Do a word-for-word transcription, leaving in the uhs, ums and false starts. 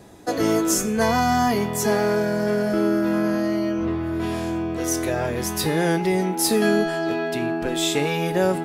It's night time. The sky has turned into a deeper shade of